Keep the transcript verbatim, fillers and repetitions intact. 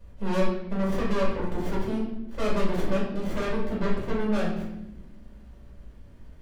Yet, in a severe toxicity, further decided to look for a knife.